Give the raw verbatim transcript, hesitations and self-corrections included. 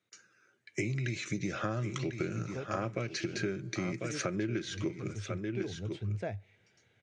Ähnlich wie die Hahn-Gruppe arbeitete die Vanillis-Gruppe.